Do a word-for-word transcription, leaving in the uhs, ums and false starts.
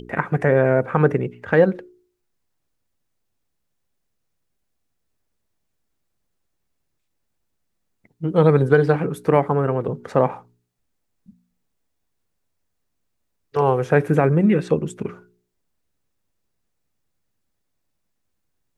احمد آه، محمد هنيدي، تخيل. انا بالنسبه لي صراحه الاسطوره محمد رمضان بصراحه. اه مش عايز تزعل مني بس هو الاسطوره.